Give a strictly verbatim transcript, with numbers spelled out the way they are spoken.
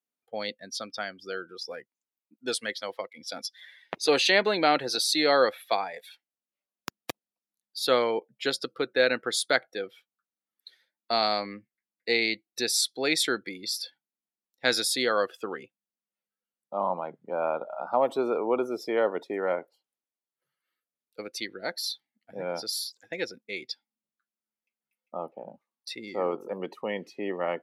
point, and sometimes they're just like, this makes no fucking sense. So a shambling mount has a C R of five. So just to put that in perspective, um, a displacer beast has a C R of three. Oh my god! How much is it? What is the C R of a T-Rex? Of a T-Rex? I think yeah. it's a, I think it's an eight. Okay. T. So it's in between T-Rex